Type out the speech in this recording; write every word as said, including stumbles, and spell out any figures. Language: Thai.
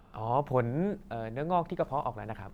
อ๋อผลเนื้องอกที่กระเพาะออกแล้วนะครับ